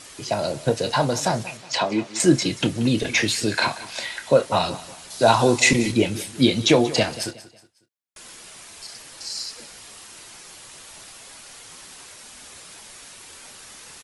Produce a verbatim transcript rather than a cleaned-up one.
想或者他们擅长于自己独立的去思考，或啊、呃，然后去研研究这样子。